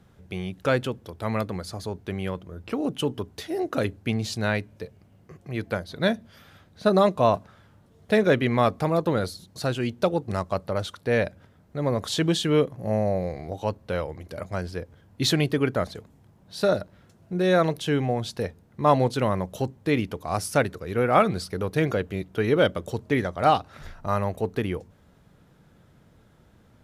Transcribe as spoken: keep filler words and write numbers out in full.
一回ちょっと田村智也誘ってみようと思って、今日ちょっと天下一品にしないって言ったんですよね。そしたらなんか天下一品、まあ田村智也最初行ったことなかったらしくて、でもなんか渋々「うん分かったよ」みたいな感じで一緒に行ってくれたんですよ。さあであの注文して、まあもちろんあのこってりとかあっさりとかいろいろあるんですけど、天下一品といえばやっぱこってりだから、あのこってりを